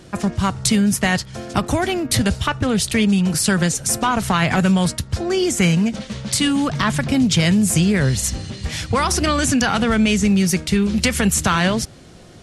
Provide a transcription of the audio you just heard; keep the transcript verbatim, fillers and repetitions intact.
For pop tunes that, according to the popular streaming service Spotify, are the most pleasing to African Gen Zers. We're also going to listen to other amazing music too, different styles.